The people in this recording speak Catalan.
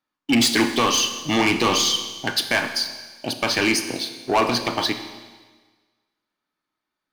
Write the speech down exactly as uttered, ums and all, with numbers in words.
instructors, monitors, experts, especialistes o altres capacitats